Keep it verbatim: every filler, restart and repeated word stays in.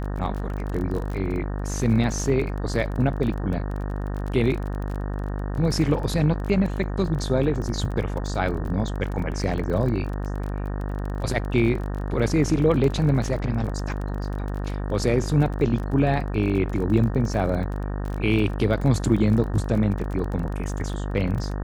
No, porque te digo, eh, se me hace, o sea, una película que, ¿cómo decirlo? O sea, no tiene efectos visuales así súper forzados, ¿no? Súper comerciales, de oye, o sea, que, por así decirlo, le echan demasiada crema a los tacos, ¿no? O sea, es una película, eh, digo, bien pensada, eh, que va construyendo justamente, digo, como que este suspense,